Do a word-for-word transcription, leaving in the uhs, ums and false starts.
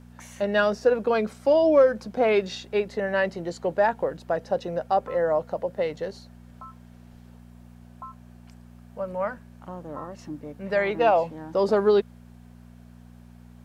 And now instead of going forward to page eighteen or nineteen, just go backwards by touching the up arrow a couple pages. One more. Oh, there are some big patterns. There you go. Yeah. Those are really